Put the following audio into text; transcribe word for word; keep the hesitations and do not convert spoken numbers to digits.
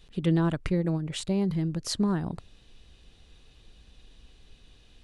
He did not appear to understand him, but smiled.